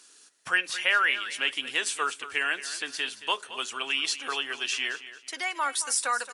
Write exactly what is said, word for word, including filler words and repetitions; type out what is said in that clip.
Prince Harry is making his first appearance since his book was released earlier this year. Today marks the start of